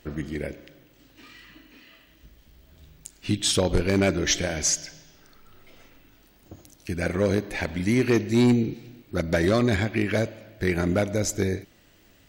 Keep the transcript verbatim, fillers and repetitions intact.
بگیرد. هیچ سابقه نداشته است که در راه تبلیغ دین و بیان حقیقت پیغمبر دست